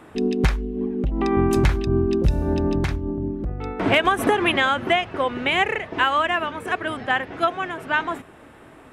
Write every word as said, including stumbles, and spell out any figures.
Hemos terminado de comer, ahora vamos a preguntar cómo nos vamos.